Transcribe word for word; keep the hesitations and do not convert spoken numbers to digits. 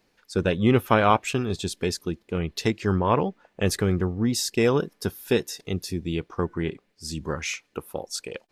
So that unify option is just basically going to take your model and it's going to rescale it to fit into the appropriate ZBrush default scale.